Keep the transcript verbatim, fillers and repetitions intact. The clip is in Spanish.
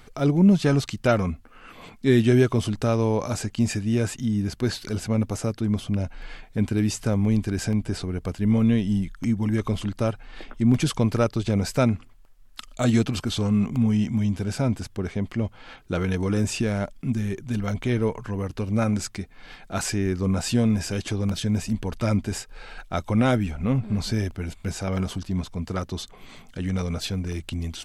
Algunos ya los quitaron. Eh, yo había consultado hace quince días y después la semana pasada tuvimos una entrevista muy interesante sobre patrimonio y, y volví a consultar y muchos contratos ya no están. Hay otros que son muy muy interesantes, por ejemplo, la benevolencia de, del banquero Roberto Hernández, que hace donaciones, ha hecho donaciones importantes a Conavio, ¿no? No sé, pero pensaba en los últimos contratos, hay una donación de quinientos